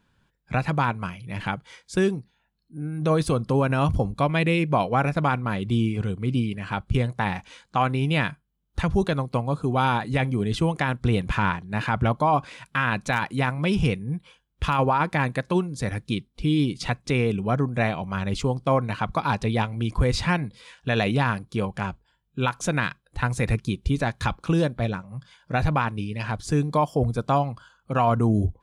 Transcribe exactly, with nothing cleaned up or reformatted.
รัฐบาลใหม่นะครับซึ่งโดยส่วนตัวเนอะผมก็ไม่ได้บอกว่ารัฐบาลใหม่ดีหรือไม่ดีนะครับเพียงแต่ตอนนี้เนี่ยถ้าพูดกันตรงๆก็คือว่ายังอยู่ในช่วงการเปลี่ยนผ่านนะครับแล้วก็อาจจะยังไม่เห็นภาวะการกระตุ้นเศรษฐกิจที่ชัดเจนหรือว่ารุนแรงออกมาในช่วงต้นนะครับก็อาจจะยังมี question หลายๆอย่างเกี่ยวกับลักษณะทางเศรษฐกิจที่จะขับเคลื่อนไปหลังรัฐบาลนี้นะครับซึ่งก็คงจะต้องรอดู